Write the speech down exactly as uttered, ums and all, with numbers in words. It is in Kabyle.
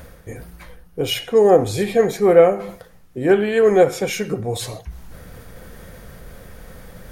Acku am zik am tura, yal yiwen af-t acu deg lbusṭa.